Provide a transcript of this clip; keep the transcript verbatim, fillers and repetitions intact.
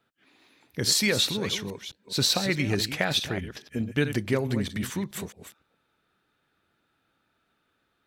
As C S Lewis wrote, society has castrated and bid the geldings be fruitful.